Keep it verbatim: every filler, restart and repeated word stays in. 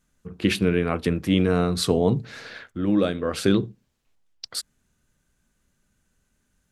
Kirchner in Argentina, and so on, Lula in Brazil.